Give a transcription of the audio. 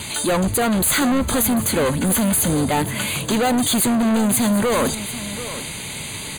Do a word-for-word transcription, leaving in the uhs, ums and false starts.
영 점 삼오 퍼센트로 인상했습니다. 이번 기준금리 인상으로